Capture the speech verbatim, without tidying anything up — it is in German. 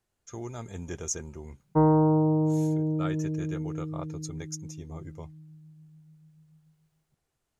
Schon am Ende der Sendung leitete der Moderator zum nächsten Thema über.